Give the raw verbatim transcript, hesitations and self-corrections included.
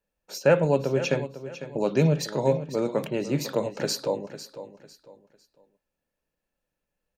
Всеволодовичем Володимирського великокнязівського престолу